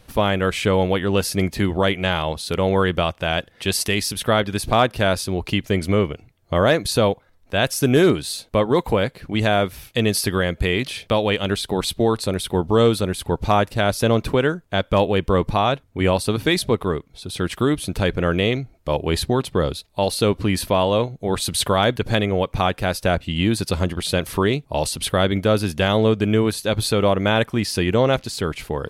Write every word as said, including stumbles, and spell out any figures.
find our show and what you're listening to right now, so don't worry about that. Just stay subscribed to this podcast and we'll keep things moving. All right, so that's the news. But real quick, we have an Instagram page, Beltway underscore sports underscore bros underscore podcast, and on Twitter at Beltway Bro Pod. We also have a Facebook group, so search groups and type in our name, Beltway Sports Bros. Also, please follow or subscribe, depending on what podcast app you use. It's one hundred percent free. All subscribing does is download the newest episode automatically, so you don't have to search for it.